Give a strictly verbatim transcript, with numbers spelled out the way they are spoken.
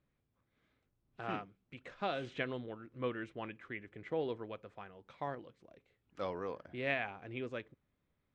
Um, hmm. Because General Motors wanted creative control over what the final car looked like. Oh, really? Yeah, and he was like,